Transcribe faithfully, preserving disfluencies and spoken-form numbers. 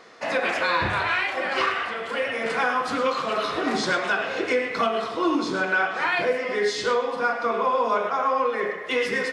To bring it down to a conclusion. In conclusion, David shows that the Lord not only is his